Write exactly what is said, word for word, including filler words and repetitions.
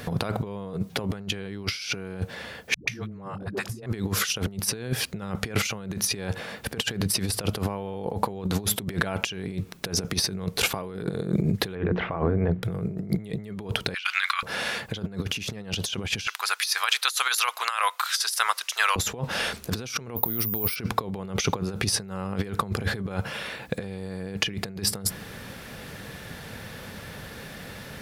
tak, bo to będzie już siódma edycja biegów w Szczawnicy. Na pierwszą edycję, w pierwszej edycji wystartowało około dwieście biegaczy i te zapisy no, trwały tyle, ile trwały. No, nie, nie było tutaj żadnego, żadnego ciśnienia, że trzeba się szybko zapisywać i to sobie z roku na rok systematycznie rosło. W zeszłym roku już było szybko, bo na przykład zapisy na Wielką Prechybę, yy, czyli ten dystans